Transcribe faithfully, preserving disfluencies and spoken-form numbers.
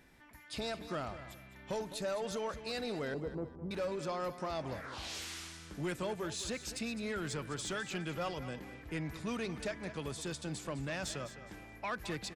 campgrounds, hotels, or anywhere that mosquitoes are a problem. With over sixteen years of research and development, including technical assistance from NASA, Arctic's